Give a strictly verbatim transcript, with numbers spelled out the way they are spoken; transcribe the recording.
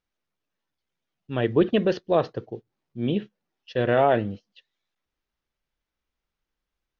Майбутнє без пластику - міф чи реальність?